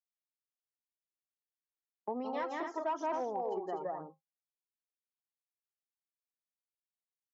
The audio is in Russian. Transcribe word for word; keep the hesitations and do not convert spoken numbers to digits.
У меня все подошло у тебя.